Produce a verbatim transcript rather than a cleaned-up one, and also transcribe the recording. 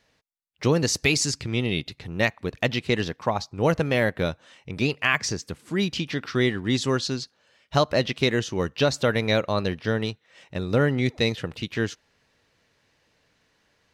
Join the Spaces community to connect with educators across North America and gain access to free teacher-created resources, help educators who are just starting out on their journey, and learn new things from teachers.